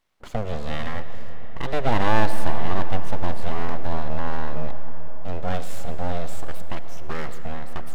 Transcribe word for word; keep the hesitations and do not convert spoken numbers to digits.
Costumo dizer, né? A liderança, ela tem que ser baseada na, em, dois, em dois aspectos básicos, né?